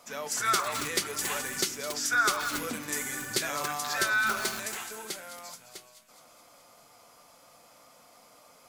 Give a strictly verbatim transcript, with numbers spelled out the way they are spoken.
Niggas for they self. Put a nigga in jail.